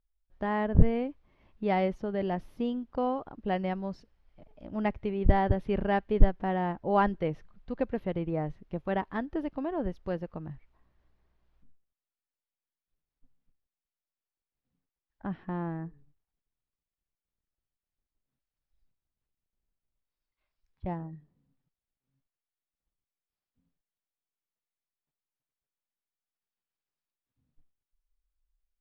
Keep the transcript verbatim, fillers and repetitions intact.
tarde y a eso de las cinco planeamos una actividad así rápida para, o antes. ¿Tú qué preferirías? ¿Que fuera antes de comer o después de comer? Ajá, ya.